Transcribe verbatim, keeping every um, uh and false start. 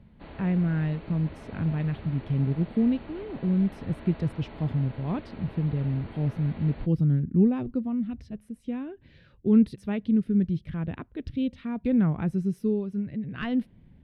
Einmal kommt an Weihnachten die Känguru-Chroniken und es gibt das gesprochene Wort, ein Film, der den großen, mit Rosa Lola gewonnen hat letztes Jahr. Und zwei Kinofilme, die ich gerade abgedreht habe. Genau, also es ist so, es sind in, in allen